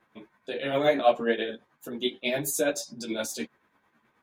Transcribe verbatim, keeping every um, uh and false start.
The airline operated from the Ansett Domestic